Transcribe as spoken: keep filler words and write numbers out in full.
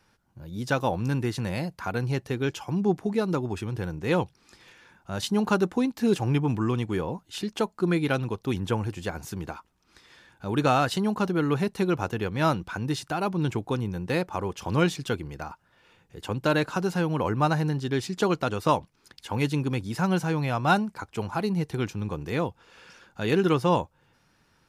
이자가 없는 대신에 다른 혜택을 전부 포기한다고 보시면 되는데요. 신용카드 포인트 적립은 물론이고요. 실적 금액이라는 것도 인정을 해주지 않습니다. 우리가 신용카드별로 혜택을 받으려면 반드시 따라붙는 조건이 있는데 바로 전월 실적입니다. 전달에 카드 사용을 얼마나 했는지를 실적을 따져서 정해진 금액 이상을 사용해야만 각종 할인 혜택을 주는 건데요. 예를 들어서